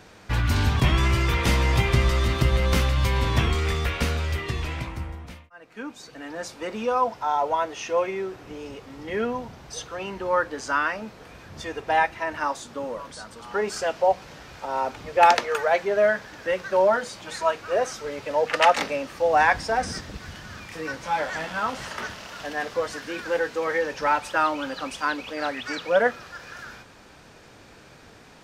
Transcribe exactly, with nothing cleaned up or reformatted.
Coops, and in this video uh, I wanted to show you the new screen door design to the back hen house doors. So it's pretty simple. Uh, you got your regular big doors just like this, where you can open up and gain full access to the entire hen house. And then of course a deep litter door here that drops down when it comes time to clean out your deep litter.